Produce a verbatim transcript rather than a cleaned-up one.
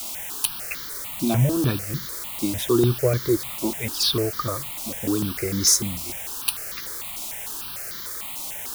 Namundagi y'ensolo ekwata ekifo ekisooka mu kuwenyuka emisinde.